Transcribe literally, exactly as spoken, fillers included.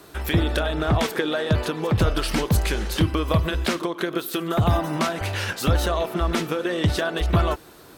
Wie deine ausgeleierte Mutter, du Schmutzkind. Du bewaffnete Gurke bist du ne arme Mike. Solche Aufnahmen würde ich ja nicht mal auf